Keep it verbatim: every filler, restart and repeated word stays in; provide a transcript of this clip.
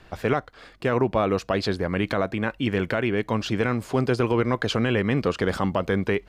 la CELAC, que agrupa a los países de América Latina y del Caribe, consideran fuentes del gobierno que son elementos que dejan patente